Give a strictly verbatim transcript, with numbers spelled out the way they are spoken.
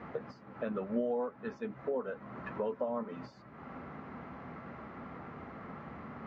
It's, and the war is important to both armies.